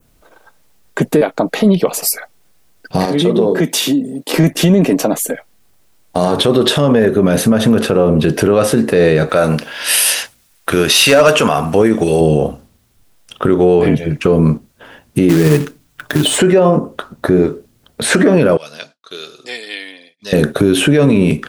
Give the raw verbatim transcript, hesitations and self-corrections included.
그때 약간 패닉이 왔었어요. 아, 저도 그 뒤, 그 뒤는 괜찮았어요. 아, 저도 처음에 그 말씀하신 것처럼 이제 들어갔을 때 약간 그 시야가 좀 안 보이고, 그리고 네. 이제 좀 이 왜 그 수경 그 수경이라고 하나요? 그 네, 네, 그 수경이